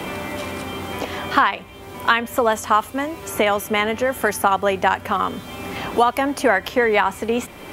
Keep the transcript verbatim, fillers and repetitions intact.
Hi, I'm Celeste Hoffman, Sales Manager for Saw Blade dot com. Welcome to our Curiosity